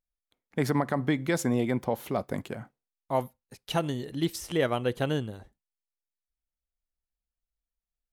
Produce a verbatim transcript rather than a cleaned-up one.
Liksom man kan bygga sin egen toffla, tänker jag. Av kanin, livslevande kaniner.